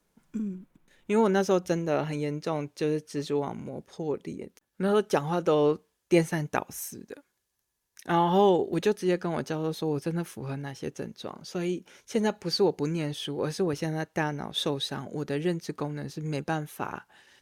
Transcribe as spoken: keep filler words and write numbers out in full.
嗯，因为我那时候真的很严重，就是蜘蛛网膜破裂，那时候讲话都颠三倒四的。然后我就直接跟我教授说，我真的符合那些症状，所以现在不是我不念书，而是我现在大脑受伤，我的认知功能是没办法